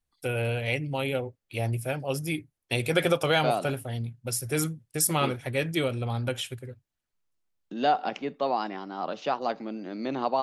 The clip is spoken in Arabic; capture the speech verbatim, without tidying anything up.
آه، عين ميه يعني، فاهم قصدي؟ يعني كده كده طبيعة فعلا. مختلفة يعني، بس تس... تسمع عن اكيد. الحاجات دي ولا ما عندكش فكرة؟ لا اكيد طبعا، يعني هرشح لك من منها